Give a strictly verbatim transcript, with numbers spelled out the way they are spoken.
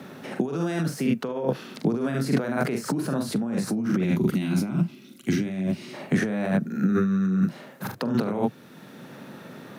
Uvedomujem si to, uvedomujem si to aj na takej skúsenosti mojej služby ako kňaza, že, že mm, v tomto roku